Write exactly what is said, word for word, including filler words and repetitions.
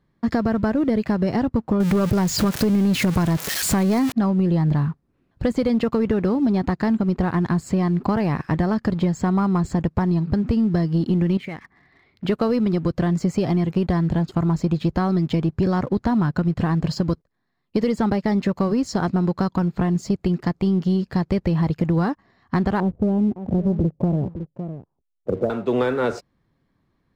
Kabar baru dari K B R pukul dua belas waktu Indonesia Barat. Saya Naomi Liandra. Presiden Joko Widodo menyatakan kemitraan ASEAN Korea adalah kerjasama masa depan yang penting bagi Indonesia. Jokowi menyebut transisi energi dan transformasi digital menjadi pilar utama kemitraan tersebut. Itu disampaikan Jokowi saat membuka konferensi tingkat tinggi K T T hari kedua antara ASEAN dan Republik Korea. Pergantungan ASEAN